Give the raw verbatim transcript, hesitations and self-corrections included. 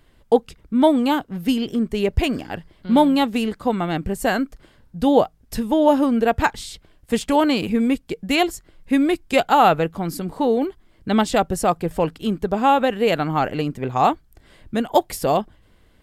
Och många vill inte ge pengar. Mm. Många vill komma med en present. Då tvåhundra pers. Förstår ni hur mycket, dels hur mycket överkonsumtion när man köper saker folk inte behöver, redan har eller inte vill ha. Men också